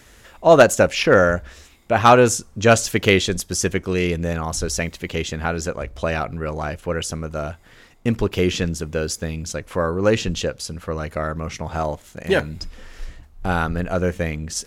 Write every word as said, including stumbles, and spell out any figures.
all that stuff, sure. But how does justification specifically, and then also sanctification, how does it like play out in real life? What are some of the implications of those things, like for our relationships and for like our emotional health and yeah. um, and other things?